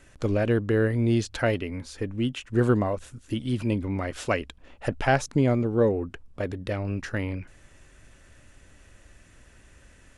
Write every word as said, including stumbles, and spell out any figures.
The letter bearing these tidings had reached Rivermouth the evening of my flight, had passed me on the road by the down train.